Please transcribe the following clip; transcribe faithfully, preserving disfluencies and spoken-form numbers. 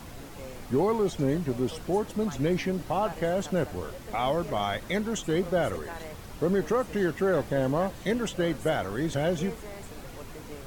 You're listening to the Sportsman's Nation Podcast Network, powered by Interstate Batteries. From your truck to your trail camera, Interstate Batteries has you